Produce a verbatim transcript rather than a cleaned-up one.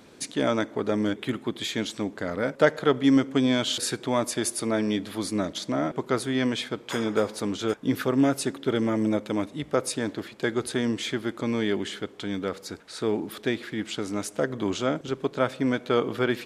A nakładamy kilkutysięczną karę. Tak robimy, ponieważ sytuacja jest co najmniej dwuznaczna. Pokazujemy świadczeniodawcom, że informacje, które mamy na temat i pacjentów, i tego, co im się wykonuje u świadczeniodawcy, są w tej chwili przez nas tak duże, że potrafimy to weryfikować.